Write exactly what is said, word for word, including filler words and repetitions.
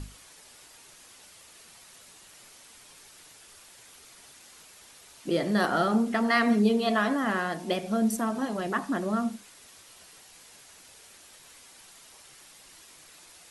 Biển ở trong Nam hình như nghe nói là đẹp hơn so với ở ngoài Bắc mà đúng không?